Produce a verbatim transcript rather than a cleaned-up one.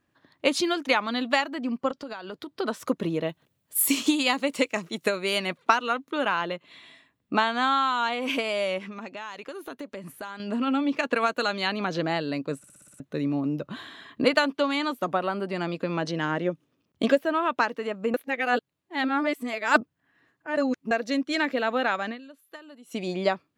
E ci inoltriamo nel verde di un Portogallo tutto da scoprire. Sì, avete capito bene, parlo al plurale. Ma no, eh, magari, cosa state pensando? Non ho mica trovato la mia anima gemella in questo pezzo di mondo, né tantomeno sto parlando di un amico immaginario. In questa nuova parte di avventura eh, ma d'Argentina che lavorava nell'ostello di Siviglia.